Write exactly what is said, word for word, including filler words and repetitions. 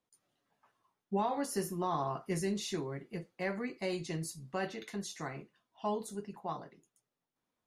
Walras's law is ensured if every agent's budget constraint holds with equality.